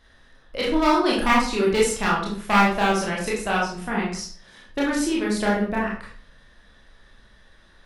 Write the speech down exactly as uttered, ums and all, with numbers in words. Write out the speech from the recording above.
It will only cost you a discount of five thousand or six thousand francs. The receiver started back.